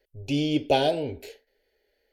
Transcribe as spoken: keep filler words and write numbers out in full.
Die Bank.